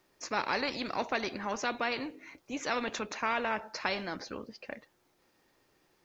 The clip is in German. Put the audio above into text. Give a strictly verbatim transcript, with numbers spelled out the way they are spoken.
Zwar alle ihm auferlegten Hausarbeiten, dies aber mit totaler Teilnahmslosigkeit.